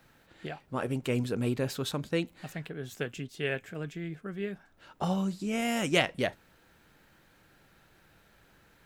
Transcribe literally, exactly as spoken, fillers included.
Yeah. It might have been Games That Made Us or something. I think it was the G T A Trilogy review. Oh, yeah. Yeah, yeah.